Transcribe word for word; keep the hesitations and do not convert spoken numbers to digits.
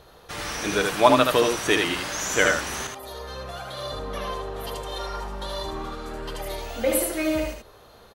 in this wonderful city, Perth. Basically,